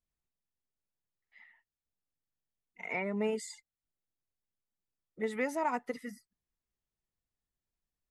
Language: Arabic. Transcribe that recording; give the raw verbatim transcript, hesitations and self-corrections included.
آه ماشي. مش بيظهر على التلفزيون.